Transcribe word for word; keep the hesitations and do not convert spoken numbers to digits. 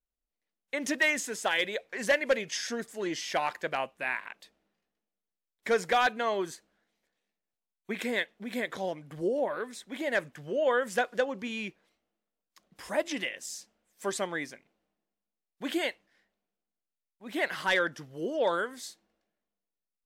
In today's society, is anybody truthfully shocked about that? Because God knows we can't we can't call them dwarves. We can't have dwarves. That that would be prejudice for some reason. We can't we can't hire dwarves.